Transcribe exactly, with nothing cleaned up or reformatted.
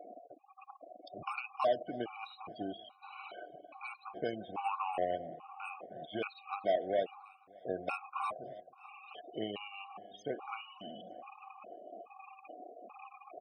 optimistic things and just not right or not in certain